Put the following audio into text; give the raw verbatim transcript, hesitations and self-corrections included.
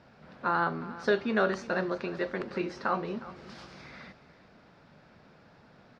Um, so if you notice that I'm looking different, please tell me.